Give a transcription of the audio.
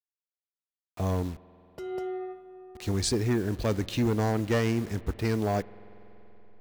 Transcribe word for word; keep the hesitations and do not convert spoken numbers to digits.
Um, can we sit here and play the QAnon game and pretend like